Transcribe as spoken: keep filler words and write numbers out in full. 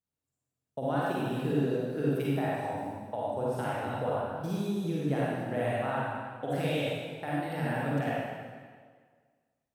ผมว่าสิ่งนี้คือคือฟีดแบ็กของของคนใส่มากกว่าที่ยืนยันแบรนด์ว่าโอเคแต่ในฐานะคนจ่าย